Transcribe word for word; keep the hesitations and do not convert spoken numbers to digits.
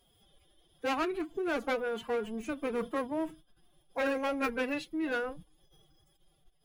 در حالی که خون از بدنش خارج میشد به دکتر گفت آیا من به بهشت میرم؟